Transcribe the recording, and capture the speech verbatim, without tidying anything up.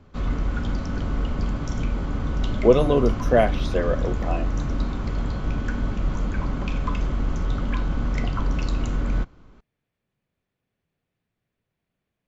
What a load of trash, Sarah opined.